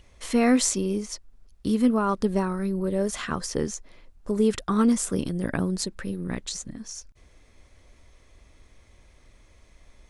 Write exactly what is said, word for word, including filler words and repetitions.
Pharisees, even while devouring widows' houses, believed honestly in their own supreme righteousness.